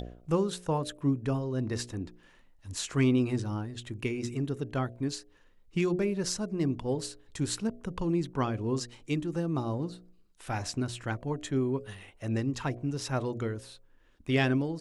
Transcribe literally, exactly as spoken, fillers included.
those thoughts grew dull and distant, and straining his eyes to gaze into the darkness, he obeyed a sudden impulse to slip the ponies' bridles into their mouths, fasten a strap or two, and then tighten the saddle girths. The animals,